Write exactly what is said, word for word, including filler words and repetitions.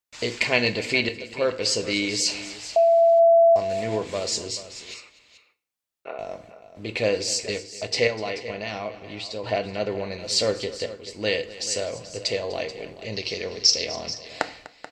it kind of defeated the purpose of these on the newer buses. Uh, because if a tail light went out, you still had another one in the circuit that was lit, so the tail light would indicator would stay on.